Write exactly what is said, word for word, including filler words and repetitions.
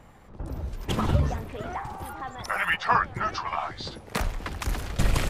Enemy turret neutralized.